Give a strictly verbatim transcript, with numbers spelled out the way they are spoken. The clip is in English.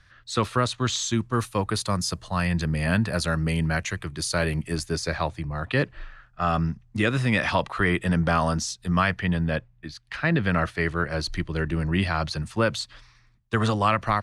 So for us, we're super focused on supply and demand as our main metric of deciding, is this a healthy market? Um, the other thing that helped create an imbalance, in my opinion, that is kind of in our favor as people that are doing rehabs and flips, there was a lot of property